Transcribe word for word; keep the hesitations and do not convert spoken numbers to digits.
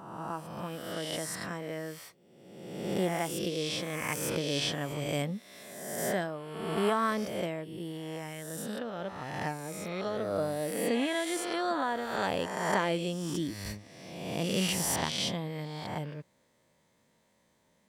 off point for just kind of the investigation and excavation of within. So beyond therapy, I listen to a lot of podcasts, a lot of books, and you know, just do a lot of like diving deep and introspection and, and